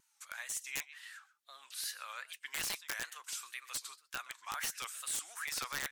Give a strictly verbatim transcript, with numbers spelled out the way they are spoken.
heißt die. Und äh, ich bin irrsinnig beeindruckt von dem, was du damit machst. Der Versuch ist aber ja